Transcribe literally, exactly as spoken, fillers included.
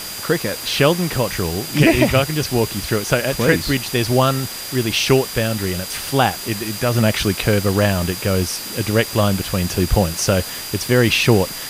Cricket. Sheldon Cottrell, yeah. if I can just walk you through it. So at Trent Bridge, there's one really short boundary and it's flat. It, it doesn't actually curve around. It goes a direct line between two points. So it's very short.